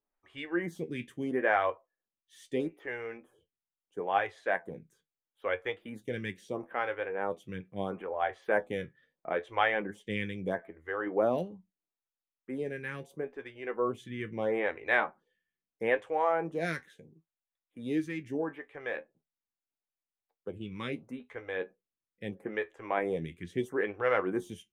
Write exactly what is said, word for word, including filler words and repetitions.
he recently tweeted out, stay tuned July second. So I think he's going to make some kind of an announcement on July second. Uh, it's my understanding that could very well be an announcement to the University of Miami. Now, Antoine Jackson, he is a Georgia commit, but he might decommit and commit to Miami because his, and remember, this is